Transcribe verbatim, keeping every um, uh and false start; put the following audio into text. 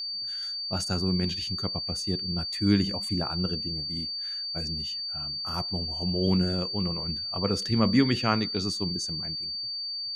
was da so im menschlichen Körper passiert und natürlich auch viele andere Dinge wie, weiß nicht, ähm, Atmung, Hormone und, und, und. Aber das Thema Biomechanik, das ist so ein bisschen mein Ding.